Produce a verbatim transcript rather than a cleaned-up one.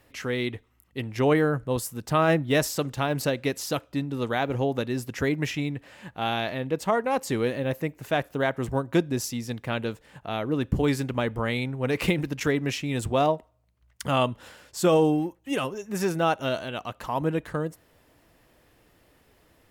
trade enjoyer most of the time. Yes, sometimes I get sucked into the rabbit hole that is the trade machine, uh, and it's hard not to. And I think the fact that the Raptors weren't good this season kind of uh, really poisoned my brain when it came to the trade machine as well. Um, so, you know, this is not a, a, a common occurrence.